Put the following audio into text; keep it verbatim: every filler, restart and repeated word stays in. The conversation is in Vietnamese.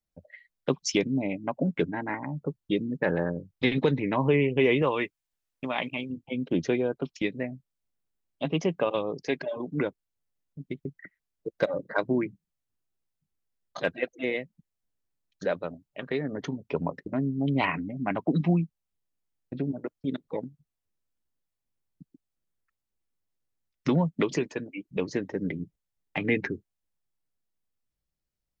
Tốc chiến này nó cũng kiểu na ná, tốc chiến với cả là liên quân thì nó hơi hơi ấy rồi, nhưng mà anh anh anh thử chơi ờ, tốc chiến xem. Em thấy chơi cờ, chơi cờ cũng được. Em thấy chơi cờ khá vui. Ở ép xê ấy. Dạ vâng, em thấy là nói chung là kiểu mọi thứ nó nó nhàn ấy mà nó cũng vui. Nói chung là đôi khi nó có, đúng không, đấu trường chân lý, đấu trường chân lý, anh nên thử.